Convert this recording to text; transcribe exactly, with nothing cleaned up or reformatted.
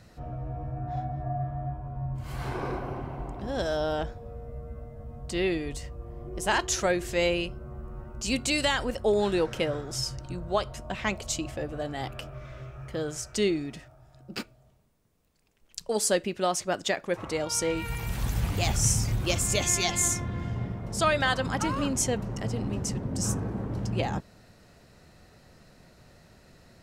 Ugh. Dude. Is that a trophy? Do you do that with all your kills? You wipe a handkerchief over their neck? Because, dude. Also, people ask about the Jack Ripper D L C. Yes. Yes, yes, yes. Sorry, madam. I didn't mean to... I didn't mean to just... Yeah.